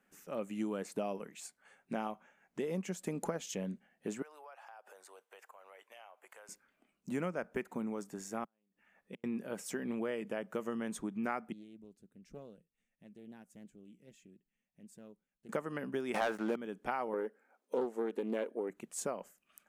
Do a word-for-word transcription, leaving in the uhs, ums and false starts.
of U S dollars. Now, the interesting question is really what happens with Bitcoin right now, because you know that Bitcoin was designed in a certain way that governments would not be able to control it, and they're not centrally issued. And so the government really has limited power over the network itself.